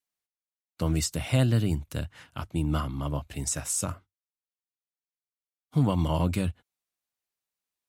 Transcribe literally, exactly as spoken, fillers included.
De visste heller inte att min mamma var prinsessa. Hon var mager